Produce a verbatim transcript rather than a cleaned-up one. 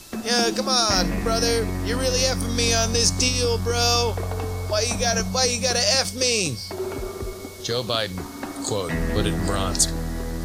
Yeah, come on, brother. You're really effing me on this deal, bro. Why you gotta, why you gotta F me? Joe Biden, quote, put it in bronze.